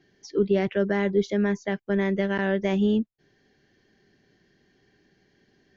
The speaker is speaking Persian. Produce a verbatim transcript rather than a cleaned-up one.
مسئولیت را بر دوش مصرف کننده قرار دهیم